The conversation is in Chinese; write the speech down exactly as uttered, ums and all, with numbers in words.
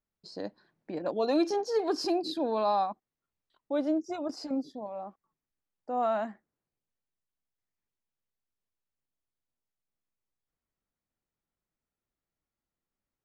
一些别的，我都已经记不清楚了，我已经记不清楚了。对，